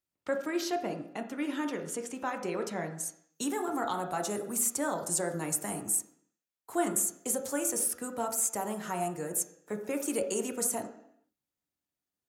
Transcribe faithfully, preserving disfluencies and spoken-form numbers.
for free shipping and three hundred sixty-five day returns. Even when we're on a budget, we still deserve nice things. Quince is a place to scoop up stunning high-end goods for fifty to eighty percent.